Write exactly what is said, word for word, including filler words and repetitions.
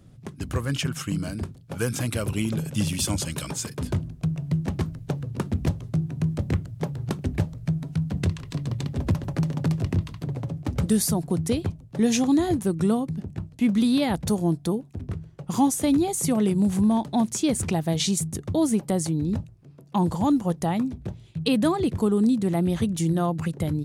The Provincial Freeman, vingt-cinq avril dix-huit cent cinquante-sept. De son côté, le journal The Globe, publié à Toronto, renseignait sur les mouvements anti-esclavagistes aux États-Unis, en Grande-Bretagne et dans les colonies de l'Amérique du Nord britannique.